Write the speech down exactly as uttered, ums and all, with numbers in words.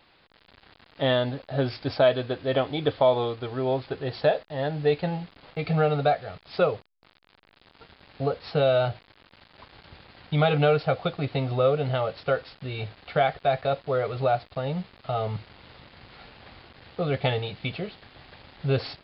and has decided that they don't need to follow the rules that they set, and they can it can run in the background. So let's. Uh, you might have noticed how quickly things load and how it starts the track back up where it was last playing. Um, those are kind of neat features. This